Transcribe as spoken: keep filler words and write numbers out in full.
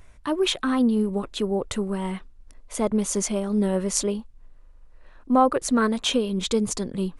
"I wish I knew what you ought to wear," said Missus Hale nervously. Margaret's manner changed instantly.